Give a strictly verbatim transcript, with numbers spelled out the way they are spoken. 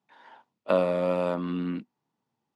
آمم